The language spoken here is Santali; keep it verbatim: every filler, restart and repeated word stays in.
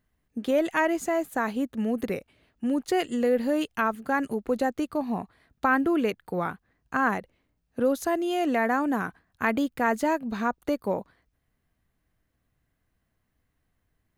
ᱜᱮᱞᱟᱨᱮᱥᱟᱭ ᱥᱟᱹᱦᱤᱛ ᱢᱩᱫᱽᱨᱮ ᱢᱩᱪᱟᱹᱫ ᱞᱟᱹᱲᱦᱟᱹᱭ ᱟᱯᱷᱜᱟᱱ ᱩᱯᱚᱡᱟᱹᱛᱤ ᱠᱚᱦᱚᱸ ᱯᱟᱹᱰᱩ ᱞᱮᱫ ᱠᱚᱣᱟ ᱟᱨ ᱨᱳᱥᱟᱱᱤᱭᱟ ᱞᱟᱲᱟᱣᱱᱟ ᱟᱹᱰᱤ ᱠᱟᱡᱟᱠ ᱵᱷᱟᱵᱽ ᱛᱮᱠᱚ